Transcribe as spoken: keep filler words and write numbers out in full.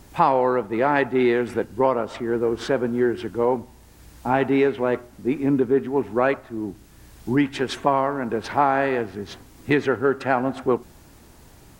power of the ideas that brought us here those seven years ago. Ideas like the individual's right to reach as far and as high as his, his or her talents will